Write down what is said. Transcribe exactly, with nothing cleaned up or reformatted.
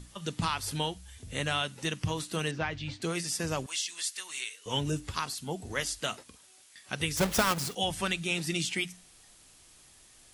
of the Pop Smoke and uh, did a post on his I G stories that says, "I wish you were still here. Long live Pop Smoke. Rest up." I think sometimes it's all fun and games in these streets.